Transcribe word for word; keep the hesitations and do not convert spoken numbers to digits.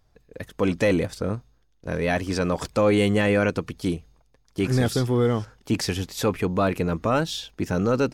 πολυτέλεια αυτό. Δηλαδή άρχιζαν οκτώ ή εννιά η ώρα τοπική. Και ήξερες, ναι, αυτό είναι φοβερό. Και ήξερες ότι σε όποιο μπαρ και να πας, πιθανότατα